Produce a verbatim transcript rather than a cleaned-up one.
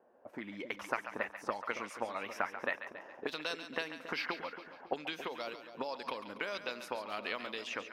Jag fyller i exakt rätt saker som svarar exakt rätt. Utan den, den förstår. Om du frågar vad är korv med bröd, den svarar ja men det är kött